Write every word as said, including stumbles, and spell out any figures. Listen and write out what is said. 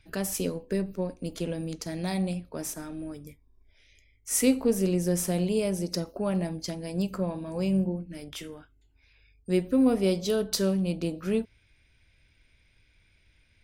Kasi ya upepo ni kilomita nane kwa saa moja. Siku zilizosalia zitakuwa na mchanganyiko wa mawingu na jua. Vipimo vya joto ni degree